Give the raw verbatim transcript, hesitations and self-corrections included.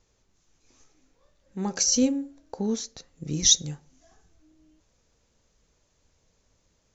максим куст вишня